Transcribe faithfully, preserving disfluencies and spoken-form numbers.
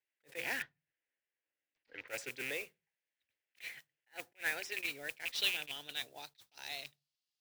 I say, yeah. Impressive to me. Uh, when I was in New York, actually, my mom and I walked by